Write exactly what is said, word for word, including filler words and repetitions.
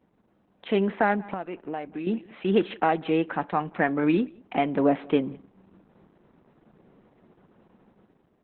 Cheng San Public Library, C H I J Katong Primary, and The Westin.